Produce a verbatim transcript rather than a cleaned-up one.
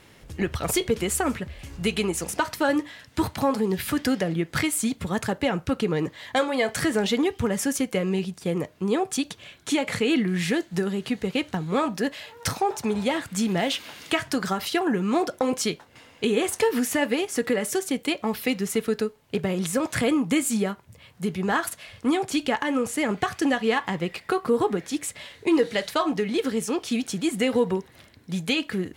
Le principe était simple, dégainer son smartphone pour prendre une photo d'un lieu précis pour attraper un Pokémon. Un moyen très ingénieux pour la société américaine Niantic qui a créé le jeu de récupérer pas moins de trente milliards d'images cartographiant le monde entier. Et est-ce que vous savez ce que la société en fait de ces photos ? Eh ben, ils entraînent des I A. Début mars, Niantic a annoncé un partenariat avec Coco Robotics, une plateforme de livraison qui utilise des robots. L'idée que